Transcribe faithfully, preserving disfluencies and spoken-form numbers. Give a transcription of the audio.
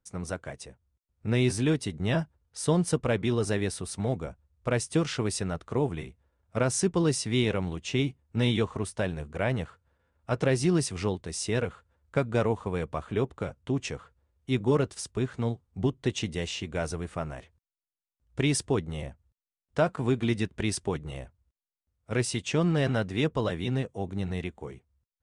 на закате. На излете дня солнце пробило завесу смога, простершегося над кровлей, рассыпалось веером лучей на ее хрустальных гранях, отразилось в желто-серых, как гороховая похлебка, тучах, и город вспыхнул, будто чадящий газовый фонарь. Преисподняя. Так выглядит преисподняя. Рассеченная на две половины огненной рекой.